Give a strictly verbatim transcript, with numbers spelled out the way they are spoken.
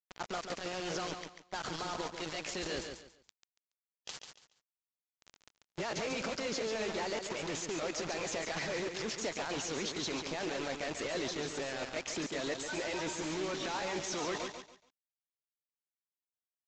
Anota a revisão da armado gewechselt ist. Ja, Tanguy Kottic, äh, ja, letzten Endes ein Neuzugang ist ja gar, trifft es ja gar nicht so richtig im Kern, wenn man ganz ehrlich ist. Er wechselt ja letzten Endes nur dahin zurück,